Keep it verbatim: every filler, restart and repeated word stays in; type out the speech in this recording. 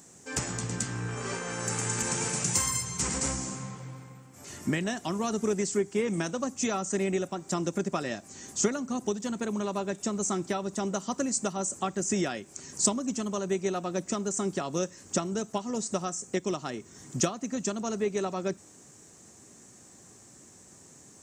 මෙන්න අනුරාධපුර දිස්ත්‍රික්කයේ මැදවච්චි ආසනයේ නිල ඡන්ද ප්‍රතිඵලය. ශ්‍රී ලංකා පොදුජන පෙරමුණ ලබාගත් ඡන්ද සංඛ්‍යාව ඡන්ද හතළිස් දහස් අටසීයයි. සමගි ජන බලවේගය ලබාගත් ඡන්ද සංඛ්‍යාව ඡන්ද පහළොස් දහස් එකොළහයි. ජාතික ජන බලවේගය ලබාගත්